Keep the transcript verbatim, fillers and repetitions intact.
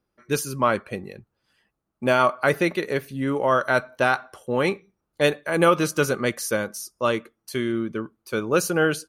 This is my opinion. Now, I think if you are at that point, and I know this doesn't make sense, like to the to the listeners,